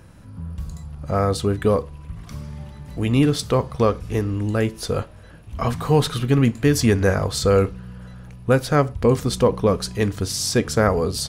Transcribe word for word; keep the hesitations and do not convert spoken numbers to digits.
Uh, so we've got... We need a stock clerk in later. Of course, because we're going to be busier now, so... Let's have both the stock clerks in for six hours.